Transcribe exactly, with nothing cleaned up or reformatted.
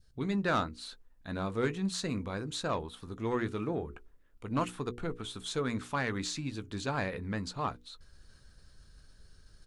Women dance, and our virgins sing by themselves for the glory of the Lord, but not for the purpose of sowing fiery seeds of desire in men's hearts.